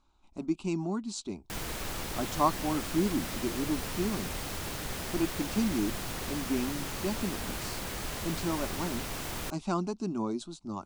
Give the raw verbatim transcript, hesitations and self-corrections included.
and became more distinct. I talked more freely to get rid of the feeling, but it continued and gained definiteness, until at length I found that the noise was not